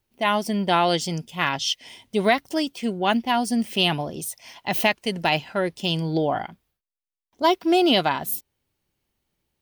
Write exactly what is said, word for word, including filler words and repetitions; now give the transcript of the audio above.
thousand dollars in cash directly to one thousand families affected by Hurricane Laura. Like many of us,